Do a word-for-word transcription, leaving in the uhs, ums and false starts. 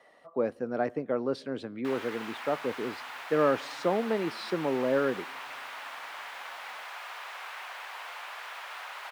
with, and that I think our listeners and viewers are going to be struck with, is there are so many similarities